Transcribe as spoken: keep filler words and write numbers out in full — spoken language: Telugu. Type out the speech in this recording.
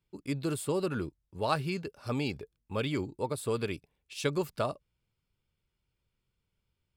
ఇద్దరు సోదరులు వాహీద్, హమీద్ మరియు ఒక సోదరి షగుఫ్తా.